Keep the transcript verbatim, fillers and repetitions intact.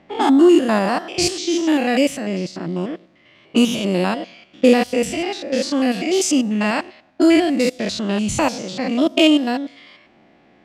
muy rara, eso es una rareza del salmón. En general, las terceras personas del singular puedan despersonalizarse, o sea, no tengan